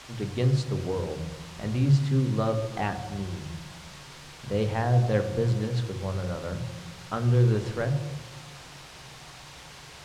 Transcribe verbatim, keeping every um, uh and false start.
against the world, and these two love at me. They have their business with one another under the threat